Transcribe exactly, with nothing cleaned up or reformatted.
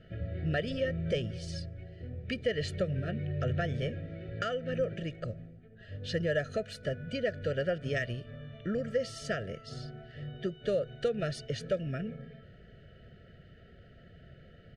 Maria Teis, Peter Stockman, al batlle, Álvaro Rico, senyora Hofstad, directora del diari, Lourdes Sales, doctor Thomas Stockman,